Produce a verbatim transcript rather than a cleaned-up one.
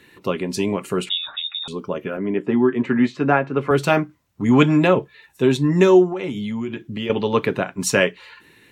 like in seeing what first look like. I mean, if they were introduced to that to the first time, we wouldn't know. There's no way you would be able to look at that and say,